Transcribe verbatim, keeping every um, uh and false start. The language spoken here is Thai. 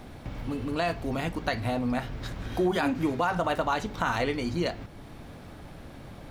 มึงมึงแรกกูไม่ให้กูแต่งแทนมึงไหมกูอยากอยู่บ้านสบายๆชิบหายเลยเนี่ยเฮีย